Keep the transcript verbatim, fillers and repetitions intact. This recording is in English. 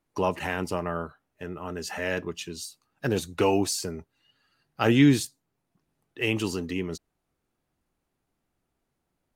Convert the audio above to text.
gloved hands on her and on his head, which is, and there's ghosts, and I used angels and demons.